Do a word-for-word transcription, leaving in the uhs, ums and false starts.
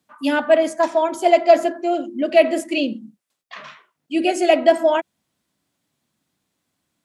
यहाँ पर इसका फॉन्ट सेलेक्ट कर सकते हो. Look at the screen. You can select the font.